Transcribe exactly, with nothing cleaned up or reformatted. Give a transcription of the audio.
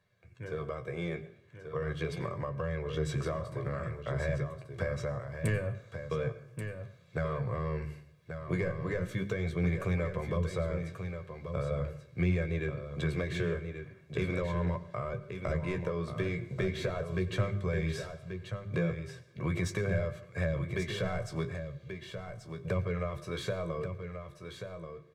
yeah. till about the end, yeah. where it's just my, my brain was just exhausted and I, I had to pass out. Yeah. But yeah. now um, we got we got a few things we need to clean up on both sides. Clean up on both sides. Me, I need to just make sure, even though I'm uh, I get those big big shots, big chunk plays, we can still have have big shots with have big shots with dumping it off to the shallow, dumping it off to the shallow.